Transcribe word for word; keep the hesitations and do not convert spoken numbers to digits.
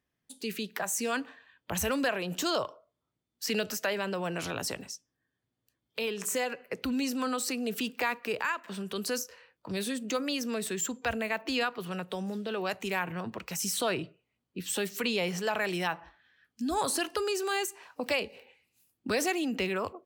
justificación para ser un berrinchudo si no te está llevando buenas relaciones. El ser tú mismo no significa que, ah, pues entonces, como yo soy yo mismo y soy súper negativa, pues bueno, a todo mundo le voy a tirar, ¿no? Porque así soy y soy fría y es la realidad. No, ser tú mismo es, ok, voy a ser íntegro,